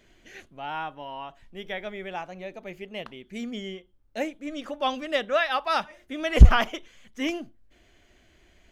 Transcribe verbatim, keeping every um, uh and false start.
บ้าบอนี่แกก็มีเวลาตั้งเยอะก็ไปฟิตเนสดิพี่มีเอ้ยพี่มีคูปองฟิตเนสด้วยเอาป่ะพี่ไม่ได้ใช้จริง